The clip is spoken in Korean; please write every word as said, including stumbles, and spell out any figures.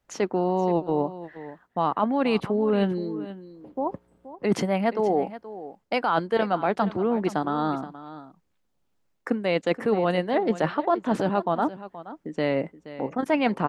치고 막 아무리 좋은 수업을 진행해도 애가 안 들으면 말짱 도루묵이잖아. 근데 이제 그 원인을 이제 학원 탓을 하거나 이제 뭐 선생님 탓